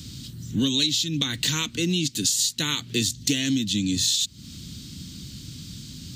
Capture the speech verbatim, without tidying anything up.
relation by cop, it needs to stop. It's damaging. It's